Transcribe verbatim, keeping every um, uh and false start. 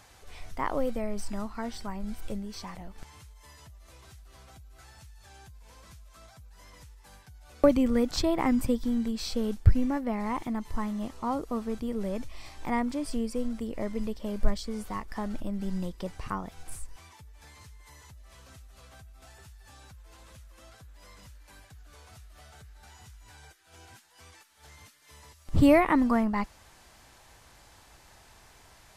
That way there is no harsh lines in the shadow. For the lid shade, I'm taking the shade Primavera and applying it all over the lid, and I'm just using the Urban Decay brushes that come in the Naked palettes. Here I'm going back